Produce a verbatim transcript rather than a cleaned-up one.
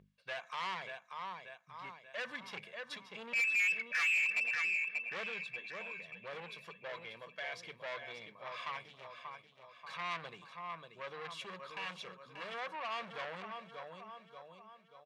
that I, that I get every ticket, every ticket, whether it's a baseball game, whether it's a football game, a basketball game, a hockey, comedy, comedy, whether it's to a concert, wherever I'm going, I'm going, I'm going, I'm going.